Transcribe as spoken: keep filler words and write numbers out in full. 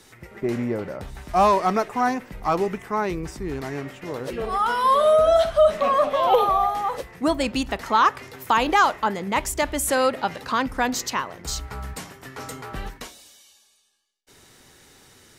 Baby Yoda. Oh, I'm not crying? I will be crying soon, I am sure. Oh. Will they beat the clock? Find out on the next episode of the Con Crunch Challenge.